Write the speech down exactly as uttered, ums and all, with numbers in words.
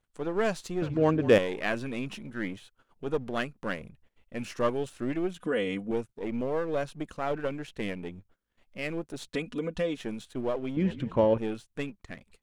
For the rest, he is born today, as in ancient Greece, with a blank brain, and struggles through to his grave with a more or less beclouded understanding, and with distinct limitations to what we used to call his think tank.